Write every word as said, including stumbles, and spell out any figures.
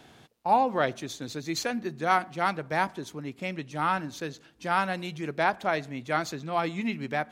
all righteousness. As he said to John the Baptist when he came to John and says, John, I need you to baptize me. John says, no, you need to be baptized.